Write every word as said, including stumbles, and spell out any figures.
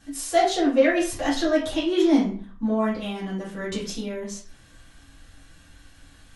It's such a very special occasion, mourned Anne on the verge of tears.